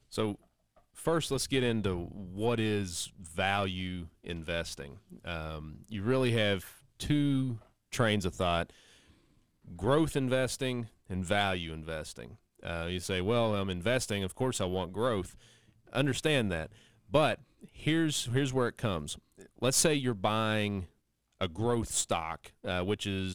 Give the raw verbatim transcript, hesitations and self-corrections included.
So first, let's get into what is value investing. Um, you really have two trains of thought: growth investing and value investing. Uh, you say, well, I'm investing. Of course, I want growth. Understand that. But here's here's where it comes. Let's say you're buying a growth stock, uh, which is